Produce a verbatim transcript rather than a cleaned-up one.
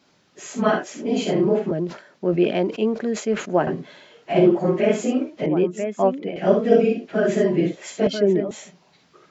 Smart Nation movement will be an inclusive one, encompassing the needs of the elderly person with special needs.